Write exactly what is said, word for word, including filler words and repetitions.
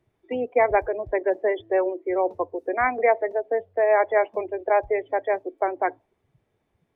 Știi, chiar dacă nu se găsește un sirop făcut în Anglia, se găsește aceeași concentrație și aceeași substanță